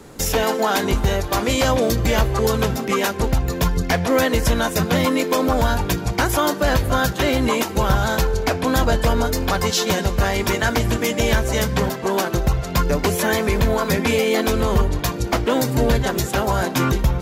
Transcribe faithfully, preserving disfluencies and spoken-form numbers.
Someone is there for me, I won't be a poor, no be a cook. I bring it in as a many pomoa. And some people training one. I put up a drama, but she and no kind, and I'm to be the answer pro pro. The was time we move, maybe I don't know. I don't fool with them, so I did it.